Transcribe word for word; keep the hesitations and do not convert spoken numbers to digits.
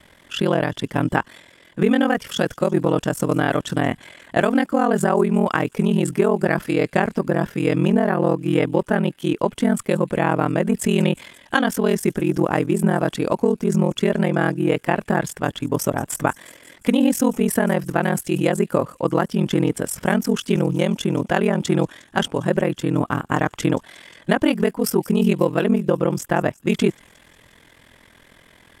Schillera či Kanta. Vymenovať všetko by bolo časovo náročné. Rovnako ale zaujmú aj knihy z geografie, kartografie, mineralógie, botaniky, občianskeho práva, medicíny a na svoje si prídu aj vyznávači okultizmu, čiernej mágie, kartárstva či bosoráctva. Knihy sú písané v dvanástich jazykoch, od latinčiny cez francúzštinu, nemčinu, taliančinu až po hebrejčinu a arabčinu. Napriek veku sú knihy vo veľmi dobrom stave. Vyčít